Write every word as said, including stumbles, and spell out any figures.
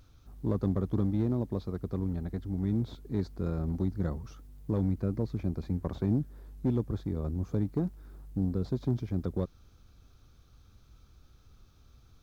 La temperatura ambient a la plaça de Catalunya en aquests moments és de vuit graus, la humitat del seixanta-cinc per cent i la pressió atmosfèrica de set-cents seixanta-quatre.